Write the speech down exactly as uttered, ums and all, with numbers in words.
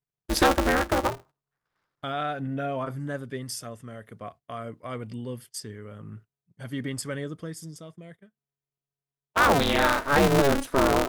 South America at all? Uh, no, I've never been to South America, but I I would love to. Um, have you been to any other places in South America? Oh yeah, I lived for